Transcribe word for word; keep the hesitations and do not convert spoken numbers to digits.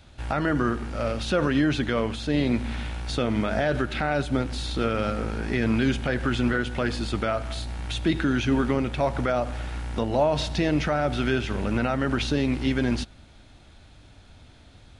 I remember uh, several years ago seeing some advertisements uh, in newspapers and various places about speakers who were going to talk about the lost ten tribes of Israel. And then I remember seeing even in